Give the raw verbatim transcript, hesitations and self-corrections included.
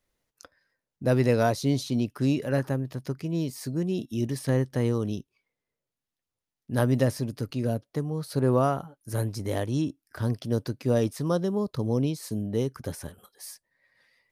ダビデが真摯に悔い改めた時にすぐに許されたように、涙する時があってもそれは暫時であり、歓喜の時はいつまでも共に住んでくださるのです。